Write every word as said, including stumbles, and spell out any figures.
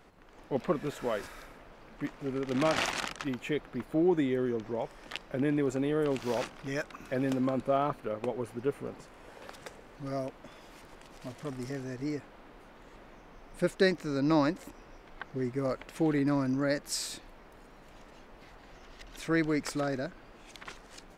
or put it this way, the, the, the month you checked before the aerial drop, and then there was an aerial drop, yep. and then the month after, what was the difference? Well, I'll probably have that here. fifteenth of the ninth, we got forty-nine rats. Three weeks later,